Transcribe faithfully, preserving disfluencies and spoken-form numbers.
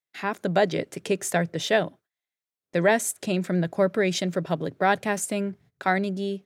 half the budget to kickstart the show. The rest came from the Corporation for Public Broadcasting, Carnegie,